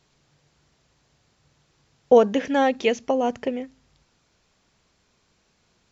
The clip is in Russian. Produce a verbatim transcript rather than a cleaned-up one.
отдых на оке с палатками